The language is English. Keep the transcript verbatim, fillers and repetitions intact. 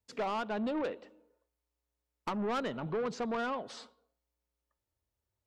God, I knew it. I'm running. I'm going somewhere else.